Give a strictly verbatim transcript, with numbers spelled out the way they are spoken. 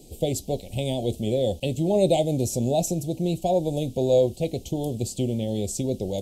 Facebook and hang out with me there. And if you want to dive into some lessons with me, follow the link below, take a tour of the student area, see what the web